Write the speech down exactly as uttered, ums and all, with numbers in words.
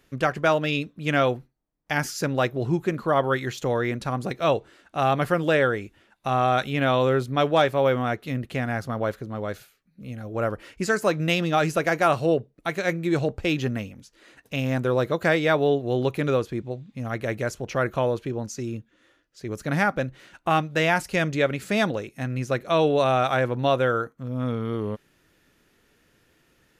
Doctor Bellamy, you know, asks him like, well, who can corroborate your story? And Tom's like, oh, uh, my friend Larry. Uh, you know, there's my wife. Oh, wait, I can't ask my wife because my wife, you know, whatever. He starts like naming out. He's like, I got a whole, I can, I can give you a whole page of names. And they're like, okay, yeah, we'll, we'll look into those people. You know, I, I guess we'll try to call those people and see, see what's going to happen. Um, they ask him, do you have any family? And he's like, oh, uh, I have a mother. Uh,